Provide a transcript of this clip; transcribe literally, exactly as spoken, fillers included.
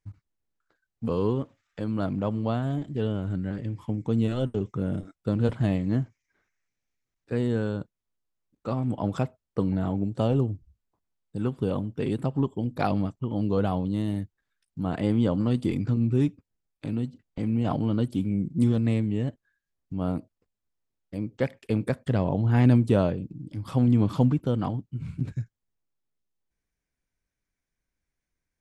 Bữa em làm đông quá cho nên là thành ra em không có nhớ được ờ, tên khách hàng á. Cái ờ, có một ông khách tuần nào cũng tới luôn. Thì lúc thì ông tỉa tóc, lúc ông cạo mặt, lúc ông gội đầu nha. Mà em với ông nói chuyện thân thiết. Em nói em với ông là nói chuyện như anh em vậy á. Mà em cắt em cắt cái đầu ông hai năm trời em không, nhưng mà không biết tên ổng.